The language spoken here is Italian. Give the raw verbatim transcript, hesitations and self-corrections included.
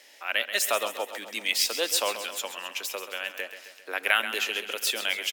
è stata un po' più dimessa del solito, insomma non c'è stata ovviamente la grande celebrazione che c'è